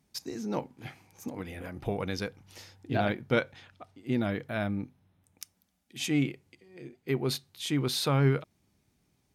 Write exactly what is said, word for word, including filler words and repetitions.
it's not it's not really that important, is it? You no. know, but you know, um, she it was she was so